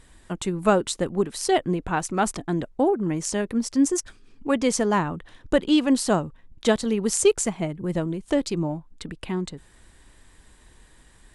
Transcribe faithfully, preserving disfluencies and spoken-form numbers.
Two votes that would have certainly passed muster under ordinary circumstances were disallowed, but even so, Jutterly was six ahead with only thirty more to be counted.